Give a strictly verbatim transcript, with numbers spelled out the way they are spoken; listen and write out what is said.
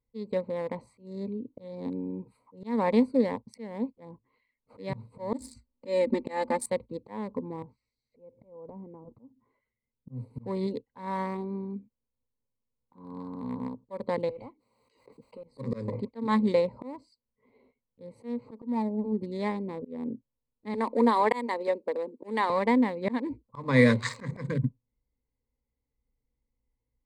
Sí, yo fui a Brasil, em, fui a varias ciudad- ciudades ya. Fui a Foz, que me queda acá cerquita, como a siete horas en auto. Fui a, mm, a Porto Alegre, que es un Órale. poquito más lejos. Ese fue como un día en avión. Eh, no, una hora en avión, perdón. Una hora en avión. Oh my God.